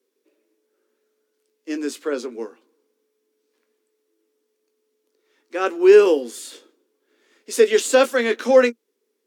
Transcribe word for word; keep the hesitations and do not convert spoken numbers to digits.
in this present world. God wills. He said, you're suffering according